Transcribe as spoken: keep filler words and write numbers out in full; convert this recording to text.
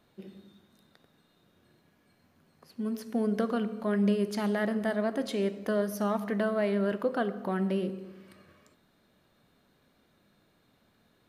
ముందు స్పూన్తో కలుపుకోండి. చల్లారిన తర్వాత చేత్తో సాఫ్ట్ డవ్ అయ్యే వరకు కలుపుకోండి.